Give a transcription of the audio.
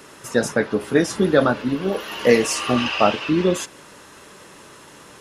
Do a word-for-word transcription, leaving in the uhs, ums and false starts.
Este aspecto fresco y llamativo es compartido